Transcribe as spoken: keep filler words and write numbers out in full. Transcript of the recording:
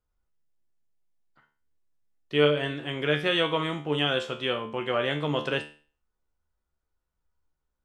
Tío, en, en Grecia yo comí un puñado de eso, tío, porque valían como tres